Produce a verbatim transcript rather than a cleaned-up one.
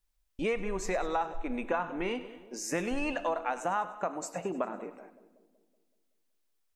ये भी उसे अल्लाह की निगाह में जलील और अजाब का मुस्तहिक बना देता है।